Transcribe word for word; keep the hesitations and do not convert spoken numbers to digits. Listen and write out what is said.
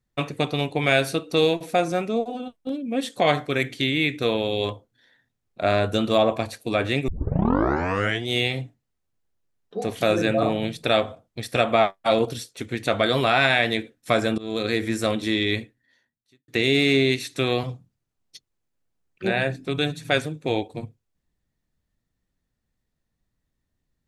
enquanto eu não começo, eu tô fazendo meus corre por aqui, tô ah, dando aula particular de inglês, Pô, tô que fazendo legal. uns, tra uns traba outros tipos de trabalho online, fazendo revisão de, de texto, Pô, né? Tudo a gente faz um pouco.